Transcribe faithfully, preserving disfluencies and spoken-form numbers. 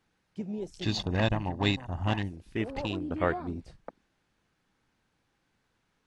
Give me a Just for that, I'm gonna wait one hundred fifteen heartbeats.